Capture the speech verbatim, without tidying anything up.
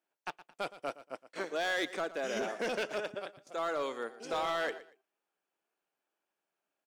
Larry, cut that out. Start over. Start.